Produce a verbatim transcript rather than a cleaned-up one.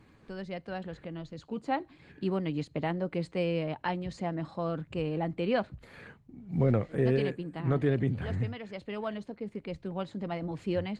todos y a todas los que nos escuchan y bueno, y esperando que este año sea mejor que el anterior. Bueno, no eh, tiene pinta. No tiene pinta. Los primeros días, pero bueno, esto quiere decir que esto igual es un tema de emociones